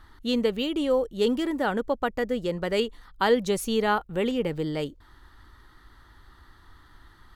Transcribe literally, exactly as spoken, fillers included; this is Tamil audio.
இந்த வீடியோ எங்கிருந்து அனுப்பப்பட்டது என்பதை அல் ஜஸீரா வெளியிடவில்லை.